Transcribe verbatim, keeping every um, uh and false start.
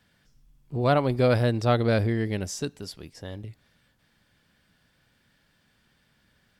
Why don't we go ahead and talk about who you're going to sit this week, Sandy?